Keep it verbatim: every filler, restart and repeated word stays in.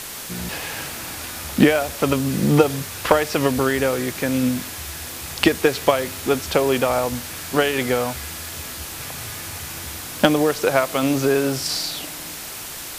Yeah, for the the price of a burrito, you can get this bike that's totally dialed, ready to go. And the worst that happens is